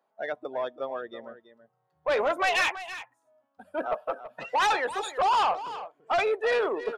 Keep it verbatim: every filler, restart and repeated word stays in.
I got the log. Don't worry, gamer. Wait, where's my axe? Oh, oh. Wow, you're so strong! How do you do?